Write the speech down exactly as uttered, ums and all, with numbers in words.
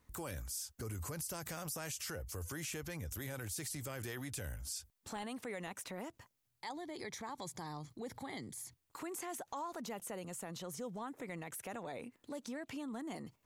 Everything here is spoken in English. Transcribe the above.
Quince. Go to quince.com slash trip for free shipping and three sixty-five day returns. Planning for your next trip? Elevate your travel style with Quince. Quince has all the jet-setting essentials you'll want for your next getaway, like European linen,